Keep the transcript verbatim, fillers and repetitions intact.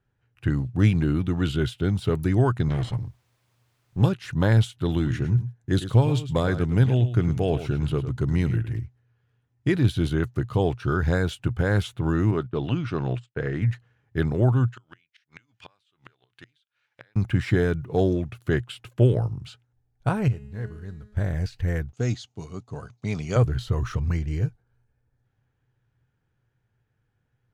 to renew the resistance of the organism. Much mass delusion is caused by the mental convulsions of the community. It is as if the culture has to pass through a delusional stage in order to reach new possibilities and to shed old fixed forms. I had never in the past had Facebook or any other social media.